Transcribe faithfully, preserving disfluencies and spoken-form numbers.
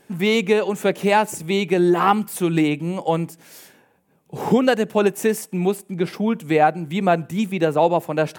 Wege und Verkehrswege lahmzulegen und hunderte Polizisten mussten geschult werden, wie man die wieder sauber von der Straße